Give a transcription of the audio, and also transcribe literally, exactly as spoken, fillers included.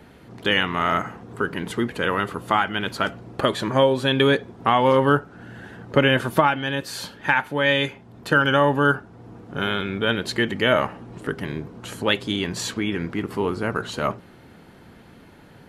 Damn uh, freaking sweet potato in for five minutes. I poked some holes into it all over. Put it in for five minutes, halfway, turn it over, and then it's good to go. Freaking flaky and sweet and beautiful as ever, so.